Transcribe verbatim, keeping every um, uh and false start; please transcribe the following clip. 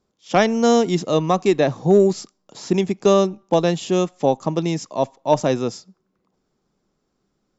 China is a market that holds significant potential for companies of all sizes